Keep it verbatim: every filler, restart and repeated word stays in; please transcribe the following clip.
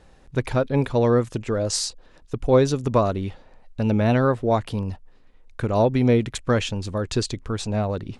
The cut and color of the dress, the poise of the body, and the manner of walking could all be made expressions of artistic personality.